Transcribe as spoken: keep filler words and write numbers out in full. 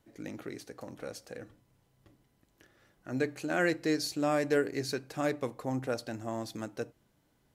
It'll increase the contrast here. And the clarity slider is a type of contrast enhancement that